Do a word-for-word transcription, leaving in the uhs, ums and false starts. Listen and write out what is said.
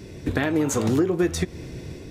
Batman's a little bit too